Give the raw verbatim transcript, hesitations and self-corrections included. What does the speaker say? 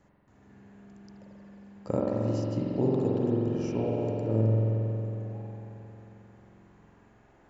Как ввести код, который пришел на экран?